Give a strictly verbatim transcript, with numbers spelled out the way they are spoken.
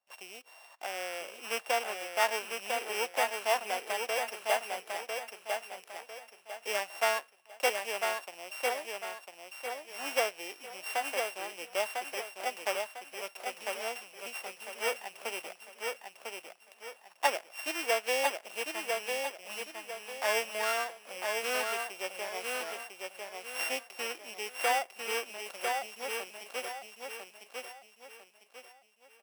pris, euh, lesquels on n'est pas revu, et au contraire, la tempête basse la tempête, basse la tempête. Et enfin, quatrième information, vous avez une sensation de persécution de votre business glisse entre les doigts. Alors, si vous avez répondu à au moins deux de ces affirmations, c'est qu'il est temps de mettre le business un petit peu